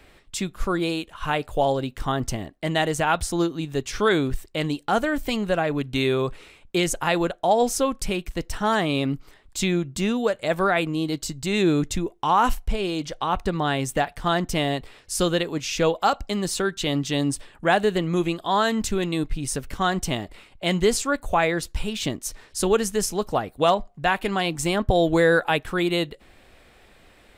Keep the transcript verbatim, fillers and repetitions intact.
to create high quality content. And that is absolutely the truth. And the other thing that I would do is I would also take the time to do whatever I needed to do to off-page optimize that content so that it would show up in the search engines rather than moving on to a new piece of content. And this requires patience. So what does this look like? Well, back in my example where I created